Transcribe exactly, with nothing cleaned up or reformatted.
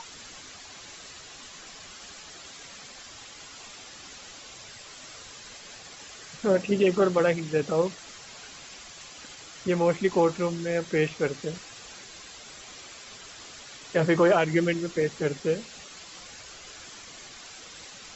हाँ ठीक है, एक और बड़ा हिंट देता हूँ। ये मोस्टली कोर्ट रूम में पेश करते हैं या फिर कोई आर्ग्यूमेंट में पेश करते हैं।